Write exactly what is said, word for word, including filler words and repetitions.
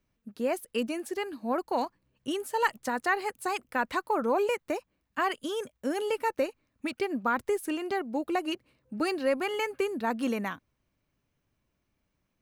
Gas agency ᱨᱮᱱ ᱦᱚᱲ ᱠᱚ ᱤᱧ ᱥᱟᱞᱟᱜ ᱪᱟᱪᱟᱨᱦᱟᱫ ᱥᱟᱹᱦᱤᱡ ᱠᱟᱛᱷᱟ ᱠᱚ ᱨᱚᱲ ᱞᱮᱫᱛᱮ ᱟᱨ ᱤᱧ ᱟᱹᱱ ᱞᱮᱠᱟᱛᱮ ᱢᱤᱫᱴᱟᱝ ᱵᱟᱹᱲᱛᱤ ᱥᱤᱞᱤᱱᱰᱟᱨ ᱵᱩᱠ ᱞᱟᱹᱜᱤᱫ ᱵᱟᱹᱧ ᱨᱮᱵᱮᱱ ᱞᱮᱱ ᱛᱮᱧ ᱨᱟᱹᱜᱤ ᱞᱮᱱᱟ ᱾